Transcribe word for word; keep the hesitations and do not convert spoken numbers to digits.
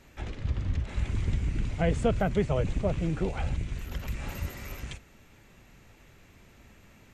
Allez, ça taper, ça va être fucking cool.